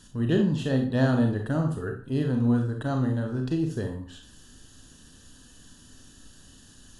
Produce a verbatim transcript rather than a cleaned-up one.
We didn't shake down into comfort even with the coming of the tea things.